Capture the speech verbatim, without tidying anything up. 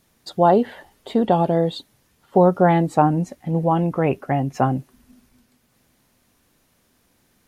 His wife, two daughters, four grandsons and one great-grandson.